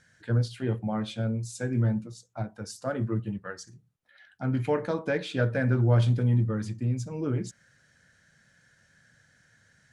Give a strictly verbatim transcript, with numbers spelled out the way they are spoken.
Chemistry of Martian Sediments at the Stony Brook University. And before Caltech, she attended Washington University in Saint Louis